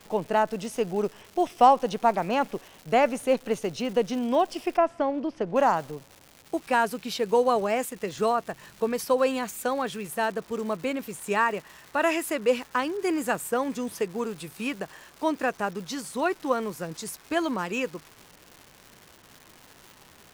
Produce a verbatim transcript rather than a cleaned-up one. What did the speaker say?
O contrato de seguro por falta de pagamento deve ser precedida de notificação do segurado. O caso, que chegou ao S T J, começou em ação ajuizada por uma beneficiária para receber a indenização de um seguro de vida contratado dezoito anos antes pelo marido